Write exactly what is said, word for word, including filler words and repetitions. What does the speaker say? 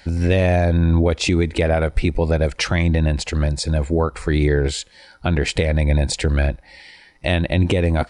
than what you would get out of people that have trained in instruments and have worked for years understanding an instrument and, and getting a